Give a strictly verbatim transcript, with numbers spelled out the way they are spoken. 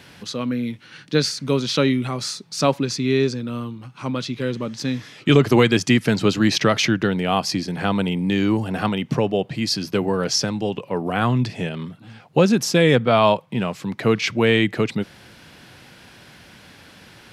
So, I mean, just goes to show you how selfless he is and um, how much he cares about the team. You look at the way this defense was restructured during the offseason, how many new and how many Pro Bowl pieces there were assembled around him. What does it say about, you know, from Coach Wade, Coach Mc